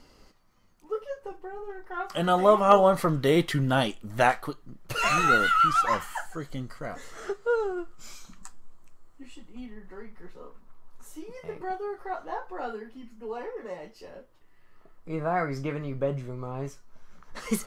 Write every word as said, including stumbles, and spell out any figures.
Look at the brother across. And the I love how I went from day to night that quick. You're a piece of freaking crap. You should eat or drink or something. See the brother across. That brother keeps glaring at you. If I was giving you bedroom eyes.